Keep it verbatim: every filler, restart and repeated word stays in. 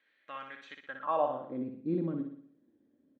Aloitan nyt sitten aloitan eli ilman